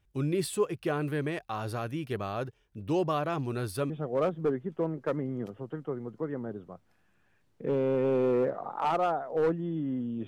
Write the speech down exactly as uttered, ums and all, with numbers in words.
انیس سو اکانوے میں آزادی کے بعد دوبارہ منظم της αγοράς στην περιοχή των Καμενιών, στο τρίτο δημοτικό διαμέρισμα. Ε, άρα όλοι